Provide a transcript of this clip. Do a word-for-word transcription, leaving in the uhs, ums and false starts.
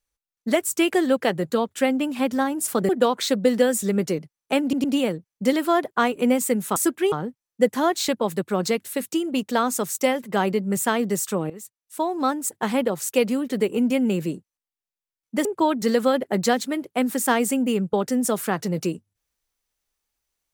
Let's take a look at the top trending headlines for the Dock Shipbuilders Limited, M D L, delivered I N S Infantry Supreme, the third ship of the Project fifteen B class of stealth-guided missile destroyers, four months ahead of schedule to the Indian Navy. The Supreme Court delivered a judgment emphasizing the importance of fraternity.